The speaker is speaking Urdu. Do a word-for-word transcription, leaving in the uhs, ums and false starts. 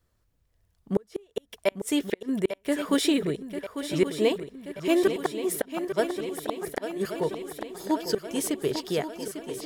مجھے ایک ایسی فلم دیکھ کر خوشی ہوئی جس نے ہندوستانی ثقافت اور تاریخ کو خوبصورتی سے پیش کیا۔